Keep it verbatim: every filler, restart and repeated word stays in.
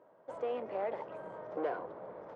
Stay in paradise. No.